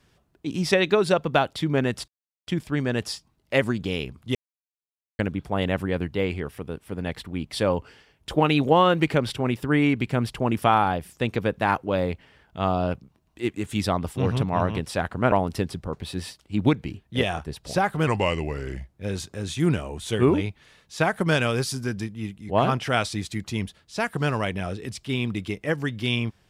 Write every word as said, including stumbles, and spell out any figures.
He said it goes up about two minutes, two, three minutes every game. Yeah. We're going to be playing every other day here for the for the next week. So twenty-one becomes twenty-three, becomes twenty-five. Think of it that way. Uh, if, if he's on the floor mm-hmm, tomorrow mm-hmm. against Sacramento, for all intents and purposes, he would be yeah. at this point. Sacramento, by the way, as as you know, certainly. Who? Sacramento, this is the, the you, you contrast these two teams. Sacramento right now, it's game to game. Every game